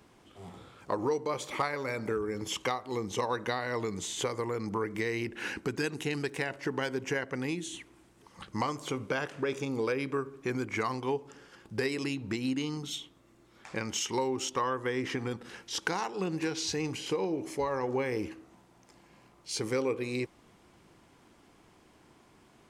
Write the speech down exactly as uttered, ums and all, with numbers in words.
a robust Highlander in Scotland's Argyll and Sutherland Brigade, but then came the capture by the Japanese. Months of back-breaking labor in the jungle, daily beatings, and slow starvation, and Scotland just seemed so far away. Civility